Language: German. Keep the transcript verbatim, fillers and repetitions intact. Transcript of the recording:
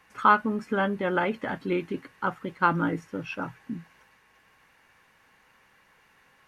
Austragungsland der Leichtathletik-Afrikameisterschaften.